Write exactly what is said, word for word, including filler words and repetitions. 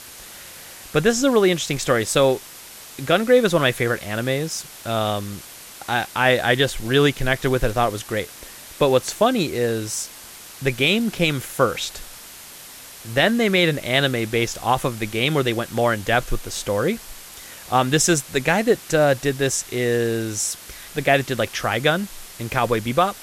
But this is a really interesting story. So Gungrave is one of my favorite animes. Um, I, I, I just really connected with it. I thought it was great. But what's funny is the game came first. Then they made an anime based off of the game where they went more in depth with the story. Um, this is the guy that uh, did this is the guy that did like Trigun in Cowboy Bebop.